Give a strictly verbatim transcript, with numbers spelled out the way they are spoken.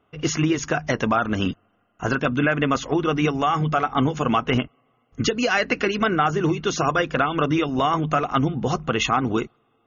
इसलिए इसका एतबार नहीं। हजरत अब्दुल्लाह इब्न मसऊद रदियल्लाहु ताला अन्हु फरमाते हैं, जब ये आयत करीमा नाजिल हुई तो सहाबा इकराम रदियल्लाहु ताला अन्हुम बहुत परेशान हुए